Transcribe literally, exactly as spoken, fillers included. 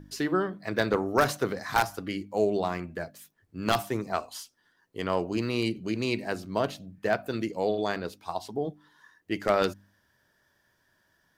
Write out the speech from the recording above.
receiver, and then the rest of it has to be O-line depth, nothing else. You know, we need we need as much depth in the O-line as possible, because